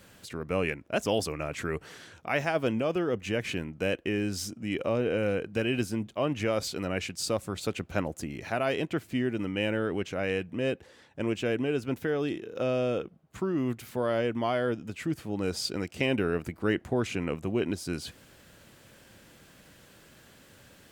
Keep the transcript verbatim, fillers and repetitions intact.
Mister Rebellion. That's also not true. I have another objection that is the uh, uh, that it is unjust and that I should suffer such a penalty. Had I interfered in the manner which I admit and which I admit has been fairly uh, proved, for I admire the truthfulness and the candor of the great portion of the witnesses